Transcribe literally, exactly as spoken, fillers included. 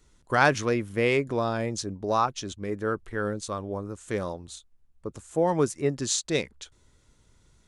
Gradually, vague lines and blotches made their appearance on one of the films, but the form was indistinct.